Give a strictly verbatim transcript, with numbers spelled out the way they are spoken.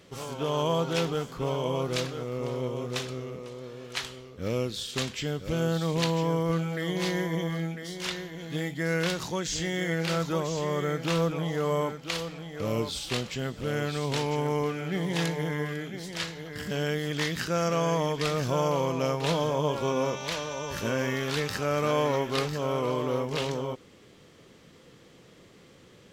افتاده به کاره از تو که پنهون نیست دیگه خوشی نداره دنیا از تو که پنهون نیست خیلی خرابه حالم آقا خیلی خرابه حالم آقا